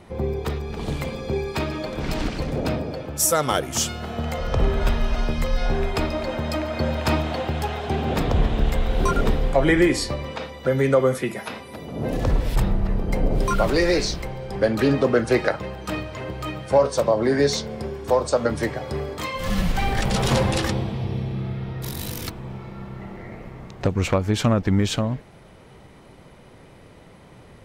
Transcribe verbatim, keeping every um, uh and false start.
Samaris. Pavlidis, bem-vindo ao Benfica. Pavlidis, bem-vindo ao Benfica. Forza Pavlidis, forza Benfica. Θα προσπαθήσω να τιμήσω